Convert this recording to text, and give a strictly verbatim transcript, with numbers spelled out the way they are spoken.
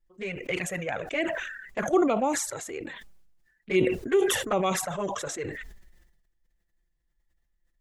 niin, eikä sen jälkeen. Ja kun mä vastasin, niin nyt mä vasta hoksasin,